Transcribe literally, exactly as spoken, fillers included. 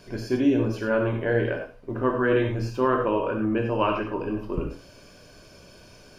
the city and the surrounding area, incorporating historical and mythological influence.